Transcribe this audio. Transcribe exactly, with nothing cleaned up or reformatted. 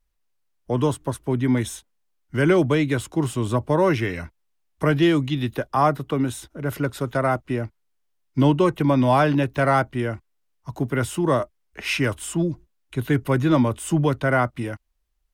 odos paspaudimais. Vėliau baigęs kursus Zaporožėje, pradėjau gydyti adatomis, refleksoterapiją, naudoti manualinę terapiją, akupresūrą šiacų, kitaip vadinamą tsubo terapiją.